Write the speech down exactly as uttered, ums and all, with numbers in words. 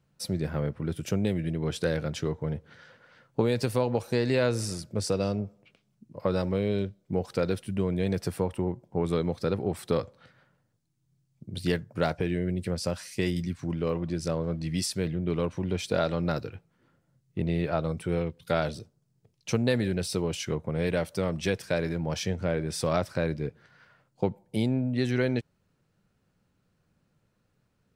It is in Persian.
میدی همه پولتو، چون نمیدونی باش دقیقاً چیکار کنی. خب این اتفاق با خیلی از مثلا آدمای مختلف تو دنیا این اتفاق تو حوزه‌های مختلف افتاد. یه رپری میبینی که مثلا خیلی پولدار بود، یه زمان دویست میلیون دلار پول داشته، الان نداره، یعنی الان تو قرضه، چون نمیدونسته باش چیکار کنه. هی رفته هم جت خریده، ماشین خریده، ساعت خریده. خب این یه جورایی